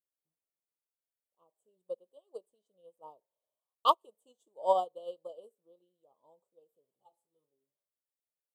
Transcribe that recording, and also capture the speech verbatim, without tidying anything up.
I teach. But the thing with teaching is like, I can teach you all day, but it's really your own creativity. Absolutely.